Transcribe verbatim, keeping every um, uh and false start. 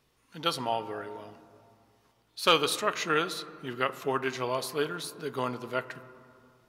It does them all very well. So the structure is, you've got four digital oscillators that go into the vector